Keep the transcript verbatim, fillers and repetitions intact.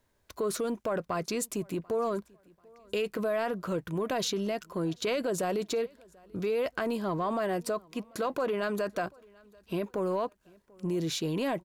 कोसळून पडपाची स्थिती पळोवन एक वेळार घटमूट आशिल्ले खंयचेय गजालीचेर वेळ आनी हवामानाचो कितलो परिणाम जाता हें पळोवप निरशेणी हाडटा.